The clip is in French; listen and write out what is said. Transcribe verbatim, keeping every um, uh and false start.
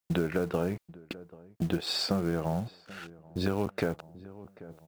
de Ladrec, de Saint-Véran, zéro quatre,